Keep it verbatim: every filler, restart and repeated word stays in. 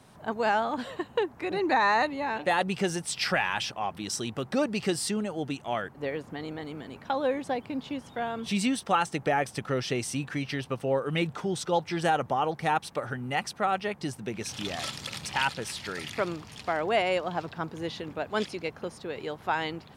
Uh, well, good and bad, yeah. Bad because it's trash, obviously, but good because soon it will be art. There's many, many, many colors I can choose from. She's used plastic bags to crochet sea creatures before or made cool sculptures out of bottle caps, but her next project is the biggest yet. Tapestry. From far away, it will have a composition, but once you get close to it, you'll find